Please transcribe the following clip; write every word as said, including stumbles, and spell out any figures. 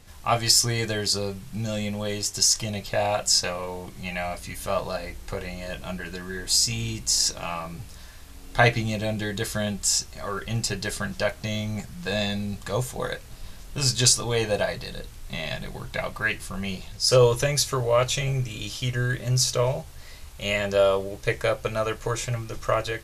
Obviously there's a million ways to skin a cat, so you know, if you felt like putting it under the rear seat, um, piping it under different or into different ducting, then go for it. This is just the way that I did it, and it worked out great for me. So thanks for watching the heater install, and uh, we'll pick up another portion of the project